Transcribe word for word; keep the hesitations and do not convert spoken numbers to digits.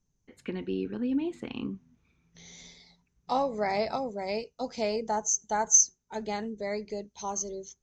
It's going to be really amazing. All right, all right. Okay, that's that's again very good positive